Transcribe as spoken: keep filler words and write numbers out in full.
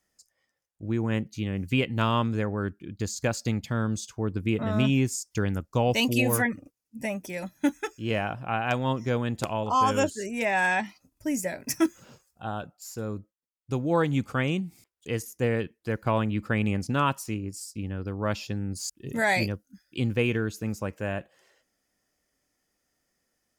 We went, you know, in Vietnam, there were disgusting terms toward the Vietnamese uh, during the Gulf thank War. Thank you for, thank you. yeah, I, I won't go into all of all those. The, yeah, please don't. uh, so the war in Ukraine, is they're, they're calling Ukrainians Nazis, you know, the Russians, right. you know, invaders, things like that.